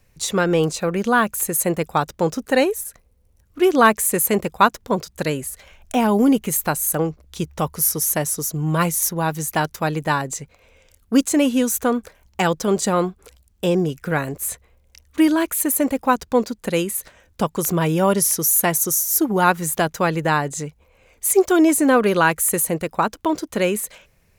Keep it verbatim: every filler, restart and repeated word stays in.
ultimamente ao Relax sessenta e quatro ponto três. Relax sessenta e quatro ponto três é a única estação que toca os sucessos mais suaves da atualidade. Whitney Houston, Elton John, Amy Grant. Relax sessenta e quatro ponto três toca os maiores sucessos suaves da atualidade. Sintonize na Relax sessenta e quatro ponto três